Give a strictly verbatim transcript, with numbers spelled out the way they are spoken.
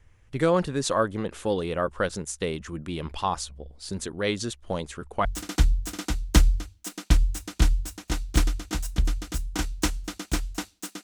To go into this argument fully at our present stage would be impossible, since it raises points required.